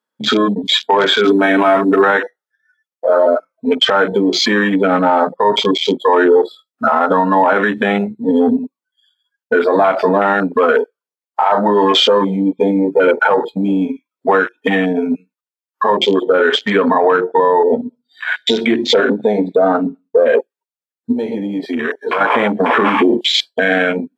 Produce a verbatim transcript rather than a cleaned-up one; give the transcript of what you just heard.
YouTube, Sports is Mainline Direct. Uh, I'm going to try to do a series on uh, Pro Tools tutorials. Now, I don't know everything, and there's a lot to learn, but I will show you things that have helped me work in Pro Tools better, speed up my workflow, and just get certain things done that make it easier. Because I came from Fruit Loops, and